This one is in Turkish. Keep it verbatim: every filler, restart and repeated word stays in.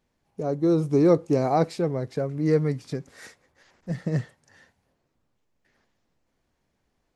Ya Gözde yok ya, akşam akşam bir yemek için.